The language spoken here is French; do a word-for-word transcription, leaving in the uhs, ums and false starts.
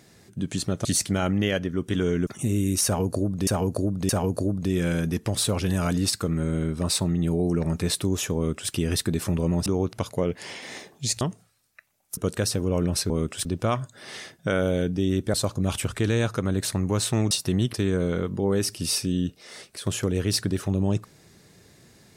depuis ce matin, ce qui m'a amené à développer le, le... et ça regroupe des ça regroupe des ça regroupe des euh, des penseurs généralistes comme euh, Vincent Mignereau ou Laurent Testo sur euh, tout ce qui est risque d'effondrement de route par quoi jusqu'à ce podcast, il va vouloir le lancer euh, tout ce départ. Euh, des penseurs comme Arthur Keller, comme Alexandre Boisson, Systémique et euh, Broès qui, qui sont sur les risques d'effondrement économique.